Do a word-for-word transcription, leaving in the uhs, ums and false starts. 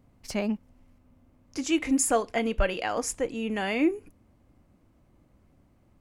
Did you consult anybody else that you know?